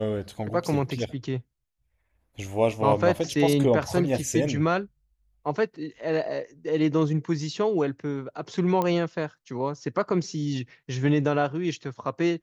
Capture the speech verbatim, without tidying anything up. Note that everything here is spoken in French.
Ouais, ouais, truc en Je sais pas groupe, c'est comment pire. t'expliquer. Je vois, je Bah, en vois. Mais en fait, fait, je pense c'est une qu'en personne première qui fait du scène, mal. En fait, elle, elle- elle est dans une position où elle peut absolument rien faire, tu vois. C'est pas comme si je, je venais dans la rue et je te frappais.